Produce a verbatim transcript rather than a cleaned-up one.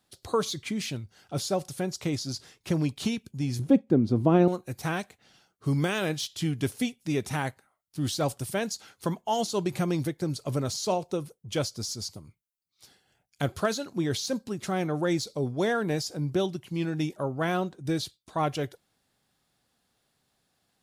persecution of self-defense cases can we keep these victims of violent attack who managed to defeat the attack through self-defense from also becoming victims of an assaultive justice system. At present, we are simply trying to raise awareness and build a community around this project